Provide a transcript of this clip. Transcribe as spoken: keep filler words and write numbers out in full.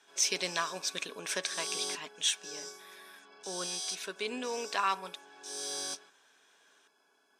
dass hier die Nahrungsmittelunverträglichkeiten spielen. Und die Verbindung Darm und